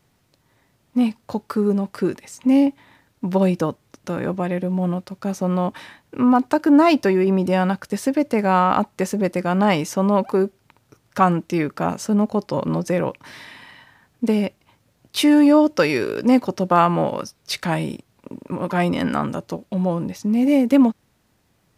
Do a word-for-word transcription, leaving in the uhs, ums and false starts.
ね、虚空の空ですね。ボイドと呼ばれるものとか、その全くないという意味ではなくて、全てがあって全てがない、その空間っていうか、そのことのゼロで、中庸というね言葉も近い概念なんだと思うんですね。で、でも